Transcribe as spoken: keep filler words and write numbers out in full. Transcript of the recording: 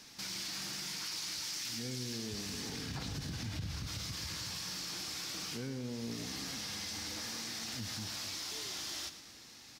네. 네.